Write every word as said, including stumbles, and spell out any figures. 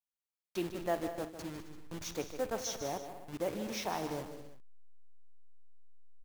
stimmte der Ritter zu und steckte das Schwert wieder in die Scheide.